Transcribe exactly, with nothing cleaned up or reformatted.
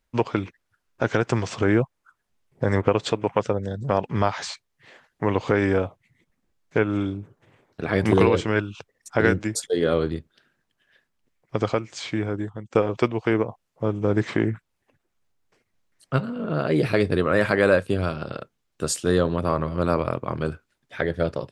اطبخ الاكلات المصريه. يعني مجربتش اطبخ مثلا يعني مع- محشي، ملوخيه، ال- الحاجات اللي المكرونه هي بشاميل، الحاجات دي المصرية أوي دي. ما دخلتش فيها دي. انت بتطبخ ايه بقى ولا ليك في ايه؟ أنا أي حاجة تقريبا، أي حاجة ألاقي فيها تسلية ومتعة وأنا بعملها بقى بعملها. حاجة فيها